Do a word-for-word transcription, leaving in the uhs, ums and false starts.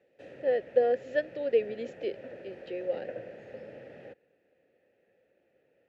The, the season two they released it in J one.